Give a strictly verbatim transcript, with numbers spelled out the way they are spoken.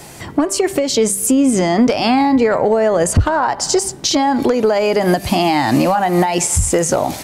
Once your fish is seasoned and your oil is hot, just gently lay it in the pan. You want a nice sizzle.